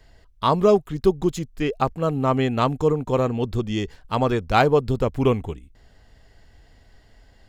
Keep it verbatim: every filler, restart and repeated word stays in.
আমরাও কৃতজ্ঞচিত্তে আপনার নামে নামকরণ করার মধ্য দিয়ে আমাদের দায়বদ্ধতা পূরণ করি।